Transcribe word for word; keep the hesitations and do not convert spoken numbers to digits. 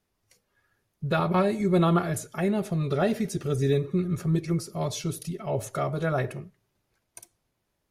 Dabei übernahm er als einer von drei Vizepräsidenten im Vermittlungsausschuss die Aufgabe der Leitung.